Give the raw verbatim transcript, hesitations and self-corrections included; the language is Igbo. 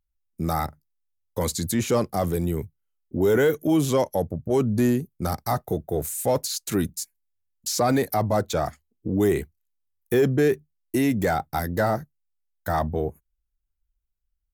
na Constitution Avenue were ụzọ ọpụpụ dị n'akụkụ Fourth Street, Sani Abacha Way. Ebe ị ga-aga ka bụ